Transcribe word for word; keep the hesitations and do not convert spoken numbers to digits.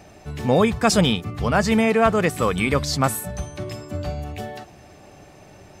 もう一箇所に同じメールアドレスを入力します。